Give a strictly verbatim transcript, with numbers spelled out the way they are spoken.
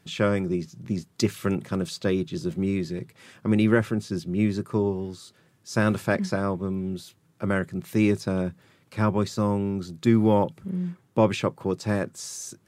showing these these different kind of stages of music. I mean, he references musicals, sound effects mm. albums, American theatre, cowboy songs, doo-wop, mm. barbershop quartets.